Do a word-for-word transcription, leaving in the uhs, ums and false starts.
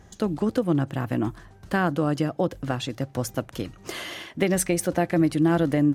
што готово направено. Таа доаѓа од вашите постапки. Денеска исто така меѓународен